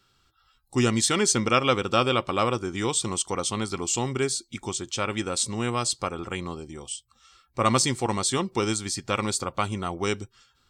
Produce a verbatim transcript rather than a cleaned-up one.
cuya misión es sembrar la verdad de la palabra de Dios en los corazones de los hombres y cosechar vidas nuevas para el reino de Dios. Para más información puedes visitar nuestra página web